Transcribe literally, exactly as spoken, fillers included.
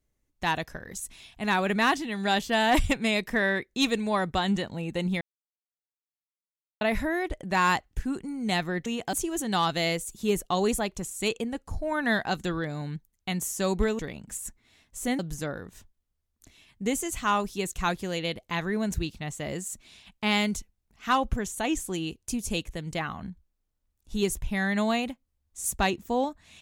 that occurs. And I would imagine in Russia, it may occur even more abundantly than here. But I heard that Putin never, as he was a novice, he has always liked to sit in the corner of the room and soberly drinks, since observe. This is how he has calculated everyone's weaknesses and how precisely to take them down. He is paranoid, spiteful,